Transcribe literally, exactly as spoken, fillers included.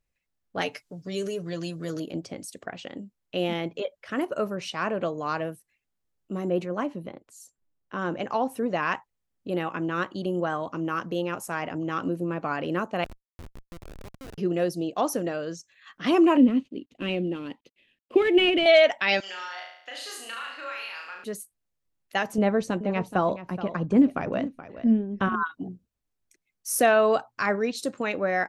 like really, really, really intense depression. And it kind of overshadowed a lot of my major life events. Um, and all through that, you know, I'm not eating well. I'm not being outside. I'm not moving my body. Not that I, who knows me also knows I am not an athlete. I am not coordinated. I am not, that's just not who I am. I'm just, that's never something never I felt something I, felt I could identify with. Identify with. Mm-hmm. Um, so I reached a point where